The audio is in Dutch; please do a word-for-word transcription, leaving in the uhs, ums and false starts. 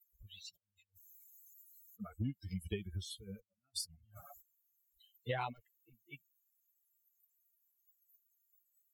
positie. Maar nu drie verdedigers uh, naast hem. Ja. ja, maar ik, ik